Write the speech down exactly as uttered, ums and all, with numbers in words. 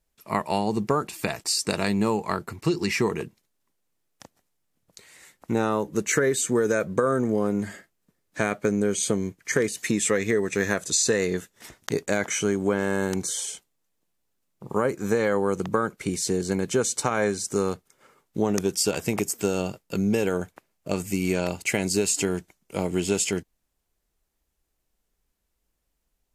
are all the burnt fats that I know are completely shorted. Now, the trace where that burn one happened, there's some trace piece right here which I have to save. It actually went right there where the burnt piece is, and it just ties the one of its, I think it's the emitter of the uh, transistor uh, resistor.